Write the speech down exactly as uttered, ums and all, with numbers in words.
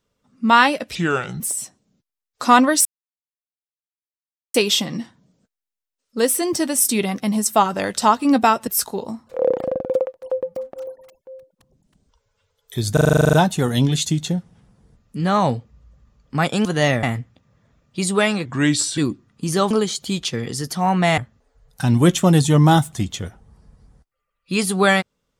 My appearance. Conversation. Listen to the student and his father talking about the school. Is that your English teacher? No. My English there. He's wearing a grey suit. His English teacher is a tall man. And which one is your math teacher? He's wearing